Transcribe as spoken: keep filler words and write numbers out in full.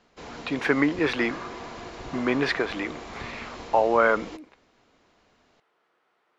din families liv, menneskers liv. Og øh,